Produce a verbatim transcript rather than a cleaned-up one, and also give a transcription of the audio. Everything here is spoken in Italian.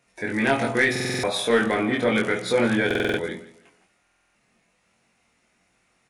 Terminata questa, passò il bandito alle persone degli agevoli.